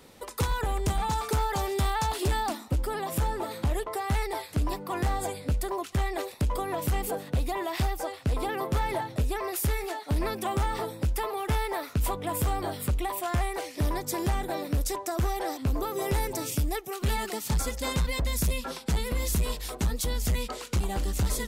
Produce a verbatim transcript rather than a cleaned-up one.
Corona, corona, yeah. Voy con la falda, ahora y cadena, niña colada, no tengo pena. Voy con la fefa, ella es la jefa, ella lo baila, ella me enseña. Hoy no trabajo, está morena. Fuck la fama, fuck la faena. La noche es larga, la noche está buena. Mambo violento y fin del problema. Mira que fácil te lo voy a decir, A B C, one, two, three. Mira que fácil